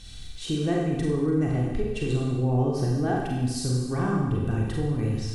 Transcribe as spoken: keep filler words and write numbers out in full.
She led me to a room that had pictures on the walls and left me surrounded by toys.